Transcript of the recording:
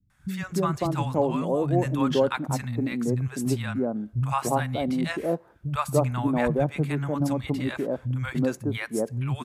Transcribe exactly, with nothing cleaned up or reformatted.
vierundzwanzigtausend Euro in den deutschen Aktienindex investieren. Du hast einen E T F, du hast die genaue Wertpapierkennung zum E T F, du möchtest jetzt los